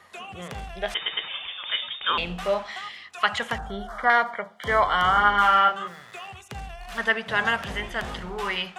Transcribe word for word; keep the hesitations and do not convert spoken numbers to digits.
mm, da tempo faccio fatica proprio a, ad abituarmi alla presenza altrui.